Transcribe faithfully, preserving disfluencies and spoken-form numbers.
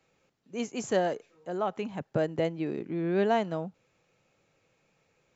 this is a a lot of thing happen then you you realise you know